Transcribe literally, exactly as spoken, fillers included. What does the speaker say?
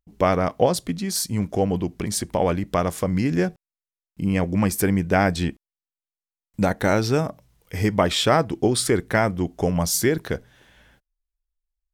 para hóspedes e um cômodo principal ali para a família. Em alguma extremidade da casa, rebaixado ou cercado com uma cerca,